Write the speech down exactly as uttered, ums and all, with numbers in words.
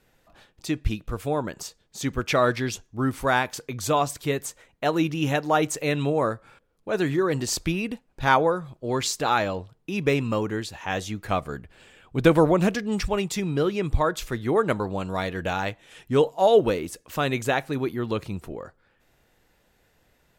to peak performance. Superchargers, roof racks, exhaust kits, L E D headlights, and more. Whether you're into speed, power, or style, eBay Motors has you covered. With over one hundred twenty-two million parts for your number one ride or die, you'll always find exactly what you're looking for.